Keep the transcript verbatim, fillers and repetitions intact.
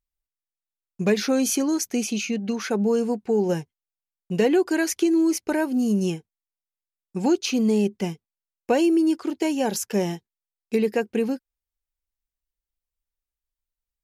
Большое село с тысячей душ обоего пола далеко раскинулось по равнине. Вотчина эта по имени Крутоярская, или как привык